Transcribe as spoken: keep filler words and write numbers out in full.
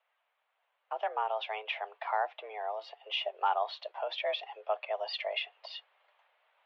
Other models range from carved murals and ship models to posters and book illustrations.